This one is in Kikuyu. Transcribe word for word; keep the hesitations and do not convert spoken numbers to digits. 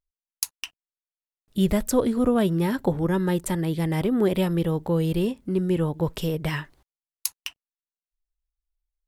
Ithatũ igũrũ wa inya kũhũra maita na igana rĩmwe rĩa mĩrongo ĩrĩ nĩ mĩrongo kenda.